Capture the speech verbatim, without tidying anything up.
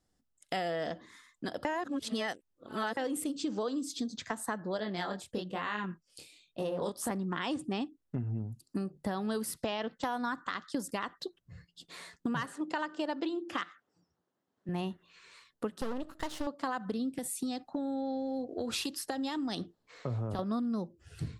Uh, não, não tinha, ela incentivou o instinto de caçadora nela, de pegar é, outros animais, né? Uhum. Então eu espero que ela não ataque os gatos, no máximo que ela queira brincar, né? Porque o único cachorro que ela brinca assim é com o, o Shih Tzu da minha mãe, uhum. que é o Nunu.